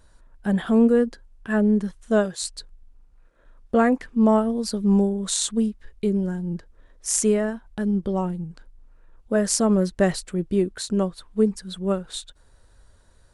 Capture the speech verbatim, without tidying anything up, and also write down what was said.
and hungered and thirst. Blank miles of moor sweep inland, sere and blind, where summer's best rebukes not winter's worst.